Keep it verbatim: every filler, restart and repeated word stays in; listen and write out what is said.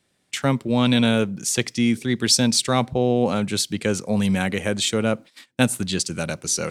Trump won in a sixty-three percent straw poll uh, just because only MAGA heads showed up. That's the gist of that episode.